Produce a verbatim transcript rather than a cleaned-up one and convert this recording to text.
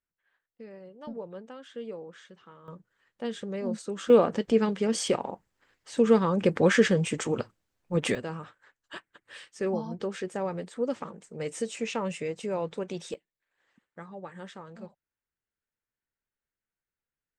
对，那我们当时有食堂，但是没有嗯，宿舍，它地方比较小，宿舍好像给博士生去住了，我觉得哈，所以我们哦，都是在外面租的房子，每次去上学就要坐地铁，然后晚上上完课